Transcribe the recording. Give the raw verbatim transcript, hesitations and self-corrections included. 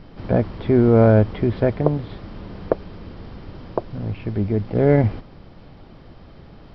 Back to uh, two seconds. We should be good there.